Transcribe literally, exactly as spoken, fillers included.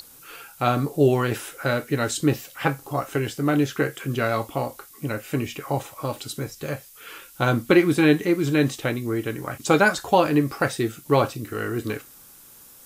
Um, or if, uh, you know, Smith hadn't quite finished the manuscript and J R Park, you know, finished it off after Smith's death. Um, but it was an it was an entertaining read anyway. So that's quite an impressive writing career, isn't it?